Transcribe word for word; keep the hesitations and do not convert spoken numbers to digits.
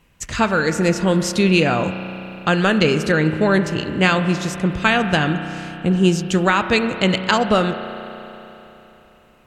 covers in his home studio on Mondays during quarantine. Now he's just compiled them and he's dropping an album